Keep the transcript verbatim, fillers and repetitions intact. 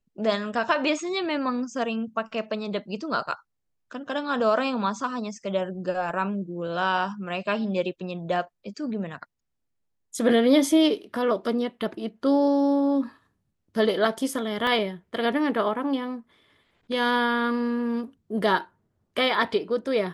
Dan kakak biasanya memang sering pakai penyedap gitu nggak kak? Kan kadang ada orang yang masak hanya sekedar garam, gula, mereka hindari penyedap. Itu gimana kak? Sebenarnya sih kalau penyedap itu balik lagi selera ya. Terkadang ada orang yang yang nggak kayak adikku tuh ya.